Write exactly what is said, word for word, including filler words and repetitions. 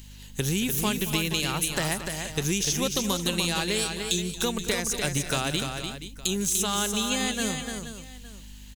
Refund देने आस्तै रिश्वत मंगने आले इनकम टैक्स अधिकारी इंसानियत न।